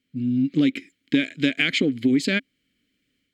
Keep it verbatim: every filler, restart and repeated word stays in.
like the the actual voice act